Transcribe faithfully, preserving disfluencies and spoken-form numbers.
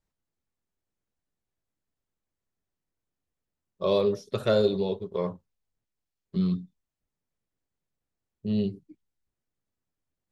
اه انا مش متخيل الموقف. اه. امم. امم.